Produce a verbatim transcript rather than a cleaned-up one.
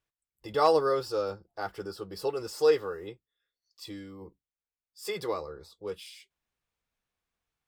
the Dolorosa, after this, would be sold into slavery to sea dwellers, which